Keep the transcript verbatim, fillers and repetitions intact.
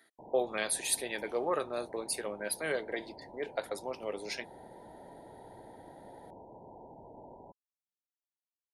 Полное осуществление договора на сбалансированной основе оградит мир от возможного разрушения.